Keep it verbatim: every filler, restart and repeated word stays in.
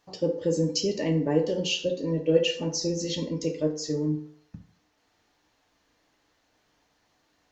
repräsentiert einen weiteren Schritt in der deutsch-französischen Integration.